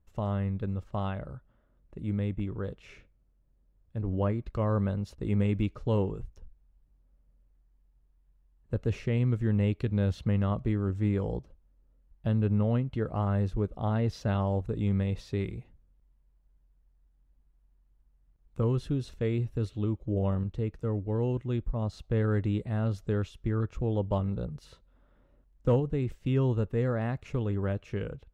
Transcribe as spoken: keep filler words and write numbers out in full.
find in the fire, that you may be rich, and white garments, that you may be clothed, that the shame of your nakedness may not be revealed, and anoint your eyes with eye salve, that you may see. Those whose faith is lukewarm take their worldly prosperity as their spiritual abundance, though they feel that they are actually wretched,